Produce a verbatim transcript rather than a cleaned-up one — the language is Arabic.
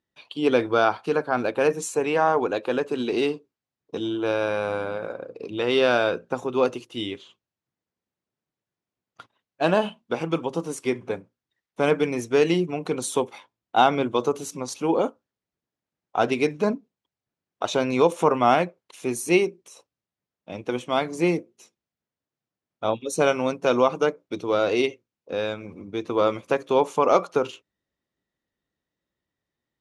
احكي لك بقى احكي لك عن الاكلات السريعه والاكلات اللي ايه ال- اللي هي تاخد وقت كتير. انا بحب البطاطس جدا، فانا بالنسبه لي ممكن الصبح اعمل بطاطس مسلوقه عادي جدا عشان يوفر معاك في الزيت. يعني انت مش معاك زيت، او مثلا وانت لوحدك بتبقى ايه، أم، بتبقى محتاج توفر اكتر.